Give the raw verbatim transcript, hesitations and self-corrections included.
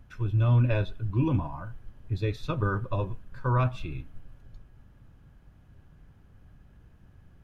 which was known as Gulimar, is a suburb of Karachi.